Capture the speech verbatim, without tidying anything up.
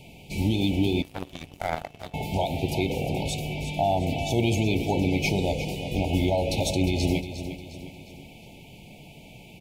really, really funky uh, rotten potato almost. Um, so it is really important to make sure that, you know, we are testing these and we